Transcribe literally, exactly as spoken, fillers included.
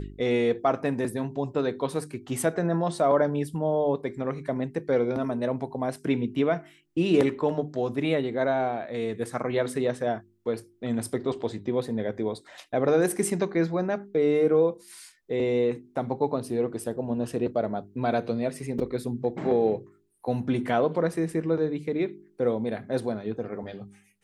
eh, parten desde un punto de cosas que quizá tenemos ahora mismo tecnológicamente, pero de una manera un poco más primitiva, y el cómo podría llegar a eh, desarrollarse, ya sea pues en aspectos positivos y negativos. La verdad es que siento que es buena, pero eh, tampoco considero que sea como una serie para ma- maratonear, sí siento que es un poco complicado, por así decirlo, de digerir, pero mira, es buena, yo te lo recomiendo.